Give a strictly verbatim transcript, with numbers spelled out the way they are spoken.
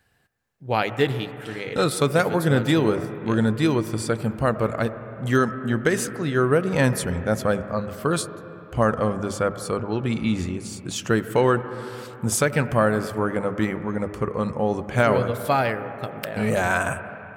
why did he create it? So that we're going to deal with. We're going to deal with the second part, but I, you're you're basically you're already answering. That's why on the first part of this episode will be easy. It's, it's straightforward. And the second part is we're going to be we're going to put on all the power. So the fire will come down. Yeah.